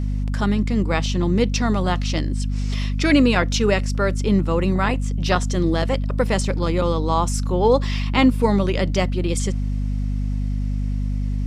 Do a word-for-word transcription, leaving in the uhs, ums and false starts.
coming congressional midterm elections. Joining me are two experts in voting rights, Justin Levitt, a professor at Loyola Law School and formerly a deputy assistant